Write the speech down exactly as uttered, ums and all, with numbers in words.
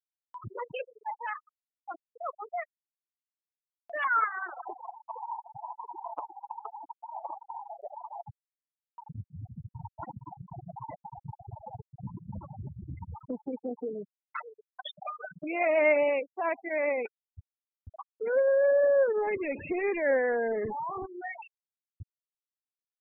Yay, Patrick! Woo, we're the shooters!